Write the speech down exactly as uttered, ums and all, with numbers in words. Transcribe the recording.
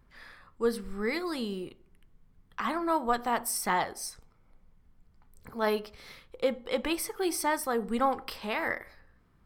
was really, I don't know what that says. Like, it, it basically says, like, we don't care.